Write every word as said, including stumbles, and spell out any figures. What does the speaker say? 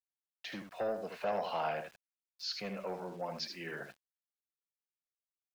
To pull the fell hide, skin over one's ear.